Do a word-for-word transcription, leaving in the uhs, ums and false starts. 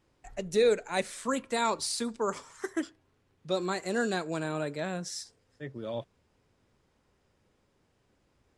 Dude, I freaked out super hard, but my internet went out, I guess. I think we all...